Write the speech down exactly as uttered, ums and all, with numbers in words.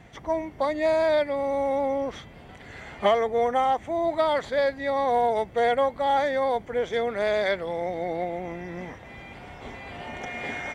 Compañeros, alguna fuga se dio, pero cayó prisionero.